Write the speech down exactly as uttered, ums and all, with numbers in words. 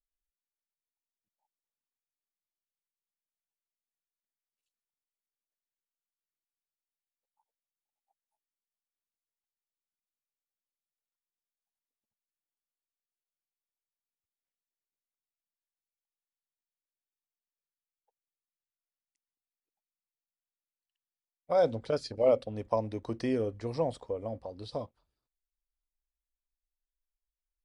Ouais, donc là, c'est voilà ton épargne de côté euh, d'urgence, quoi. Là, on parle de ça.